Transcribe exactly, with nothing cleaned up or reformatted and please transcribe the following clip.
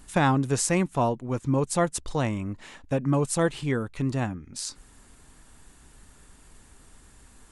found the same fault with Mozart's playing that Mozart here condemns.